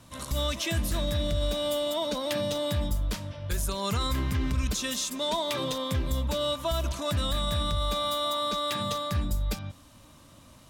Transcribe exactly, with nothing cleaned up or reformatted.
خاک تو بذارم رو چشمام باور کنم